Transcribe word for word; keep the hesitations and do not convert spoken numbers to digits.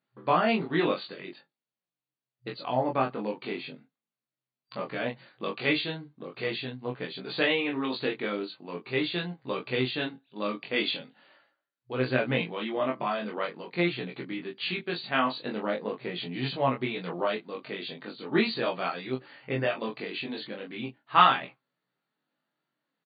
buying real estate, it's all about the location. Okay? Location, location, location. The saying in real estate goes, location, location, location. What does that mean? Well, you want to buy in the right location. It could be the cheapest house in the right location. You just want to be in the right location because the resale value in that location is going to be high.